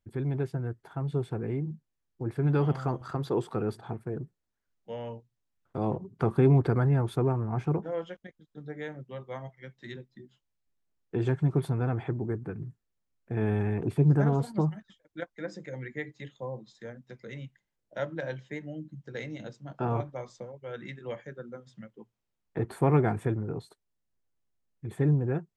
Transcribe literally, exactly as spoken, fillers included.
الفيلم ده سنة خمسة وسبعين، والفيلم ده واخد خم... اه. خمسة أوسكار يا اسطى حرفيا. واو. اه تقييمه تمانية وسبعة من عشرة. لا، هو جاك نيكلسون ده جامد برضه، عمل حاجات تقيلة كتير. جاك نيكولسون ده أنا بحبه جدا. آه الفيلم بس ده أنا بقى يا بصراحة ما اسطى. سمعتش أفلام كلاسيك أمريكية كتير خالص، يعني أنت تلاقيني قبل ألفين ممكن تلاقيني أسماء اه تعدى على الصوابع الإيد الواحدة اللي أنا سمعته. اتفرج على الفيلم ده يا اسطى. الفيلم ده